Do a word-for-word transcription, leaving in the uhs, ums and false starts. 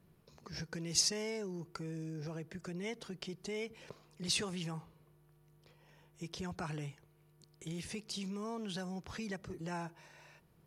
que je connaissais ou que j'aurais pu connaître, qui étaient les survivants et qui en parlaient. Et effectivement, nous avons pris la, la,